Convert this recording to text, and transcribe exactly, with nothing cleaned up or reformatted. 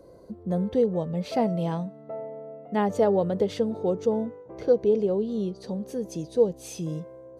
能对我们善良，那在我们的生活中特别留意从自己做起，